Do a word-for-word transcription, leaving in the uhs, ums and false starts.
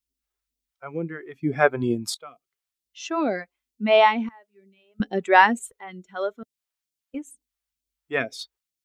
I wonder if you have any in stock. Sure. May I have your name, address, and telephone, please? Yes.